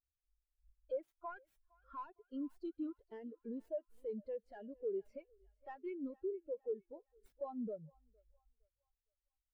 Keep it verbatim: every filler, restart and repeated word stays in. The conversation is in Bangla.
এসকটস heart institute and research centre চালু করেছে তাদের নতুন প্রকল্প স্পন্দন।